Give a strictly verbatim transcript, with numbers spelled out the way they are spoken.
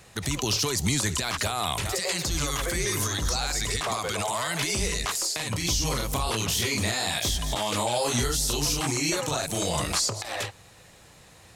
to peoples choice music dot com to enter your favorite classic hip-hop and R and B hits. And be sure to follow Jay Nash on all your social media platforms.